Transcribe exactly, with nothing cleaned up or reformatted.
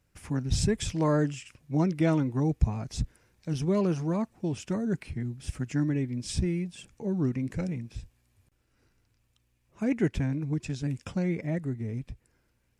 For the six large one-gallon grow pots, as well as rock wool starter cubes for germinating seeds or rooting cuttings. Hydroton, which is a clay aggregate,